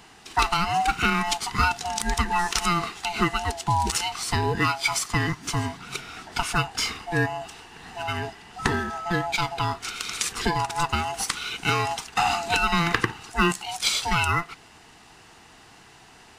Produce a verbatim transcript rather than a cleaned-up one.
So it just goes to different, um, you know, uh, gender colored ribbons, and you're gonna remove each layer.